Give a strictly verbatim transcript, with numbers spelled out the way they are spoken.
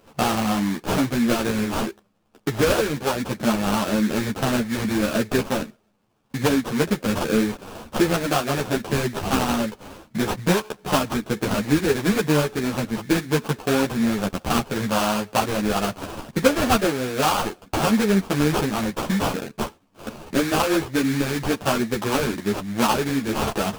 um, something that is very important to point out, and, and kind of maybe a, a different way to look at this is thinking about one of the kids on this book project that they had. These are, these are book, and there's like this big book of chords, and there's like a pastor involved, yada, yada, yada. It doesn't have a lot, tons of information on a t-shirt. And that is the major part of the grade, is writing this stuff